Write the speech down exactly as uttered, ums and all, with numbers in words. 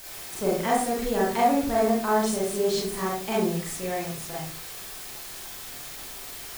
An S O P on every planet our associations had any experience with.